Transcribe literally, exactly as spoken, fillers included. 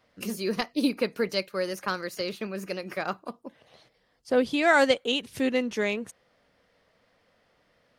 because you you could predict where this conversation was going to go. So here are the eight food and drinks.